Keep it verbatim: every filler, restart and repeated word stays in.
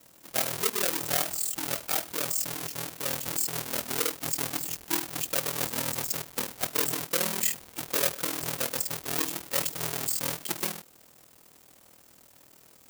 para regularizar sua atuação junto à Agência Reguladora e Serviços Públicos do Estado do Amazonas, a SENPEM. Apresentamos e colocamos em votação hoje esta resolução que tem